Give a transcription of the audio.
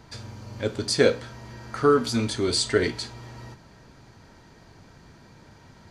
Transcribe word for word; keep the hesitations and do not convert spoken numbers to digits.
at the tip, curves into a straight.